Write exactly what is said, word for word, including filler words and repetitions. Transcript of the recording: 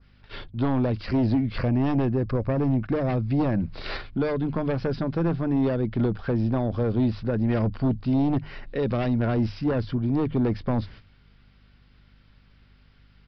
dont la crise ukrainienne et des pourparlers nucléaires à Vienne. Lors d'une conversation téléphonique avec le président russe Vladimir Poutine, Ebrahim Raïssi a souligné que l'expansion